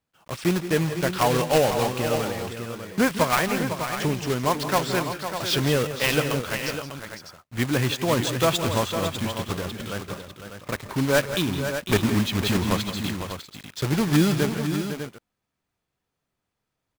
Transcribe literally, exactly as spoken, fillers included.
og finde dem, der kravlede over, hvor gæder var lavet. Løb for regningen, tog en tur i momskarusel og charmerede alle omkring sig. Vi vil have historiens største hostlerstyster på deres bedrifter, og der kan kun være én med den ultimative hostlerstil. Så vil du vide, hvem